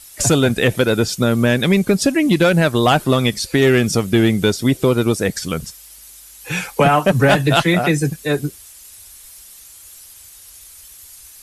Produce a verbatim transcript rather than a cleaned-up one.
Excellent effort at a snowman. I mean, considering you don't have lifelong experience of doing this, we thought it was excellent. Well, Brad, the truth is that uh,